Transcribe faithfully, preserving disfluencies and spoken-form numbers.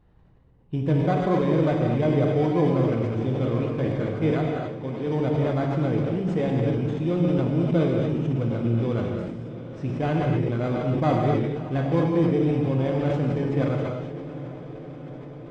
Intentar proveer material de apoyo a una organización terrorista extranjera conlleva una pena máxima de quince años de prisión y una multa de doscientos cincuenta mil dólares. Si Khan es declarado culpable, la Corte debe imponer una sentencia razonable.